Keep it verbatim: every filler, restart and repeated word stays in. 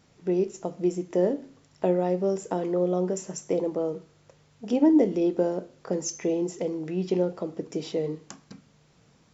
rates of visitor arrivals are no longer sustainable, given the labour constraints and regional competition.